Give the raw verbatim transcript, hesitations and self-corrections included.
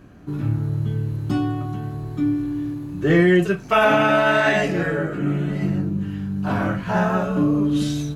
There's a fire in our house.